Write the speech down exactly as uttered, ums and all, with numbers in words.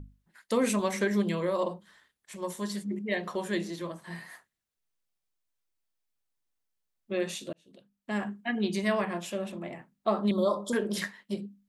都是什么水煮牛肉，什么夫妻肺片、口水鸡这种菜。对，是的，是的。那那你今天晚上吃了什么呀？哦，你没有，就是你你